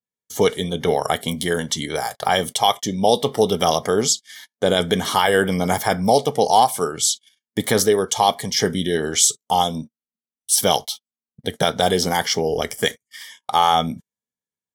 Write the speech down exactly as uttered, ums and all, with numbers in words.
foot in the door. I can guarantee you that. I have talked to multiple developers that have been hired, and then I've had multiple offers because they were top contributors on Svelte. Like that, that is an actual like thing. Um,